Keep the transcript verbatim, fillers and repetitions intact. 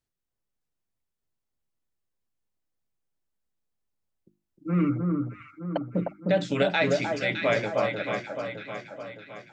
嗯嗯嗯，那除了爱情这一块的话，